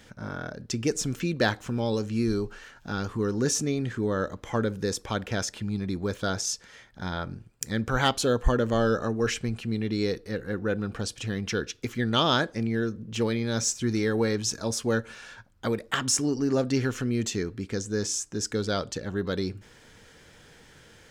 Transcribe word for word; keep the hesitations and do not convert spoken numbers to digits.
uh, to get some feedback from all of you uh, who are listening, who are a part of this podcast community with us, um, and perhaps are a part of our, our worshiping community at, at, at Redmond Presbyterian Church. If you're not, and you're joining us through the airwaves elsewhere, I would absolutely love to hear from you too, because this this goes out to everybody.